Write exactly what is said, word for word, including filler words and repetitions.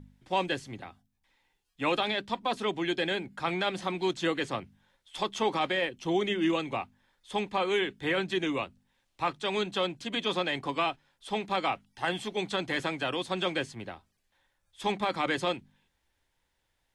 포함됐습니다. 여당의 텃밭으로 분류되는 강남 삼 구 지역에선 서초갑의 조은희 의원과 송파을 배현진 의원, 박정훈 전 티비조선 앵커가 송파갑 단수공천 대상자로 선정됐습니다. 송파갑에선